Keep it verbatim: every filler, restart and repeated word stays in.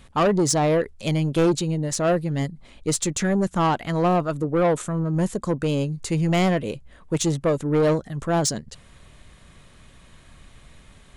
Our desire in engaging in this argument is to turn the thought and love of the world from a mythical being to humanity, which is both real and present.